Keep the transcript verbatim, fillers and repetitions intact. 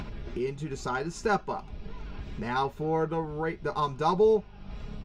into the side of step up. Now for the right, the um double.